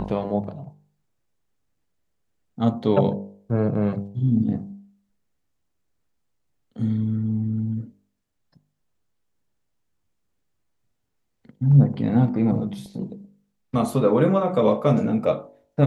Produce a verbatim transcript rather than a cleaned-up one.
とは思うかな。あと、うんうん。いいね。うーん。なんだっけな、なんか今のちょっと、まあそうだ、俺もなんかわかんない。なんか、